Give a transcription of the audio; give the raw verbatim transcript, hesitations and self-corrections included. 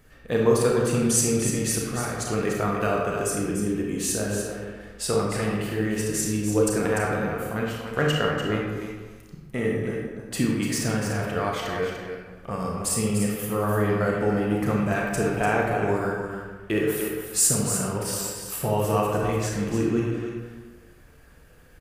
And most other teams seem to be surprised when they found out that this even needed to be said. So I'm kind of curious to see what's going to happen at French, French Grand Prix in two weeks' time after Austria. Um, seeing if Ferrari and Red Bull maybe come back to the pack, or if someone else falls off the pace completely.